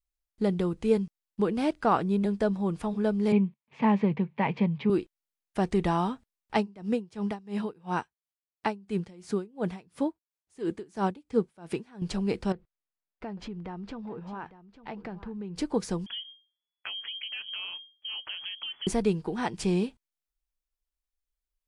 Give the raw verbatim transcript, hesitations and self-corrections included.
Lần đầu tiên, mỗi nét cọ như nâng tâm hồn Phong Lâm lên, xa rời thực tại trần trụi. Và từ đó, anh đắm mình trong đam mê hội họa. Anh tìm thấy suối nguồn hạnh phúc, sự tự do đích thực và vĩnh hằng trong nghệ thuật. Càng chìm đắm trong hội họa, anh càng thu mình trước cuộc sống. Gia đình cũng hạn chế.